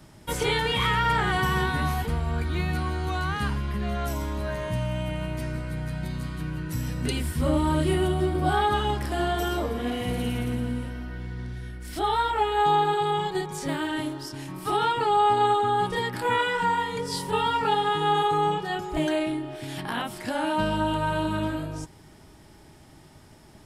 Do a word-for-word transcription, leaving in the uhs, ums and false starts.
Before you walk away, for all the times, for all the cries, for all the pain I've caused.